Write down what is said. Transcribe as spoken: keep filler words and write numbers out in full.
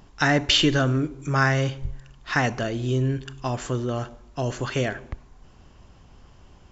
I put my head in of the of hair.